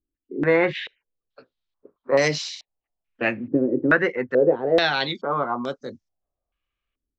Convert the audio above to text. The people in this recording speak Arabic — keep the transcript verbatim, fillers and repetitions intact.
ماشي، ماشي. ده انت انت بادئ انت بادئ عليا عنيف قوي عامة.